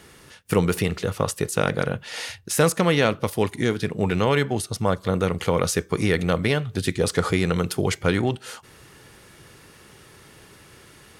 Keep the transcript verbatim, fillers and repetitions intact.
från befintliga fastighetsägare. Sen ska man hjälpa folk över till den ordinarie bostadsmarknaden där de klarar sig på egna ben. Det tycker jag ska ske inom en tvåårsperiod.